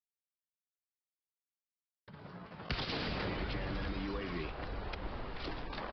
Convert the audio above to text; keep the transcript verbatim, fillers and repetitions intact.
Jam enemy U A V.